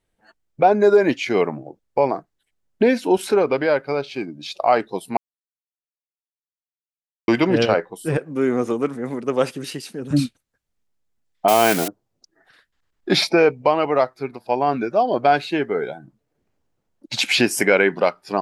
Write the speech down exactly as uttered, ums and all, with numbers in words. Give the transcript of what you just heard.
Ben neden içiyorum oğlum falan. Neyse o sırada bir arkadaş şey dedi işte Aykos. Duydun mu hiç Evet. Aykos'u? Duymaz olur muyum? Burada başka bir şey içmiyorlar. Aynen. İşte bana bıraktırdı falan dedi ama ben şey böyle hani hiçbir şey sigarayı bıraktıramam.